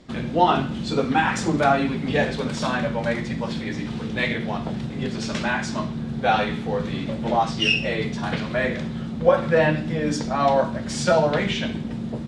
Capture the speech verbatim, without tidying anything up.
and one, so the maximum value we can get is when the sine of omega t plus v is equal to negative one. It gives us a maximum value for the velocity of a times omega. What then is our acceleration?